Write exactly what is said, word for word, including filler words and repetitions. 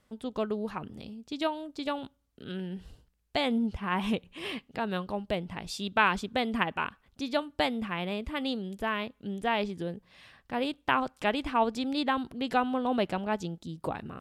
愈搁愈含呢。即种即种嗯变态，敢毋通讲变态，是吧？是变态吧？即种变态呢，趁你毋知毋知的时阵，甲你偷甲你偷针，你当你敢拢袂感觉真奇怪嘛？